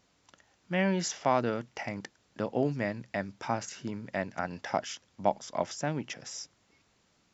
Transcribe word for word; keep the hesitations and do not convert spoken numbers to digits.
Mary's father thanked the old man and passed him an untouched box of sandwiches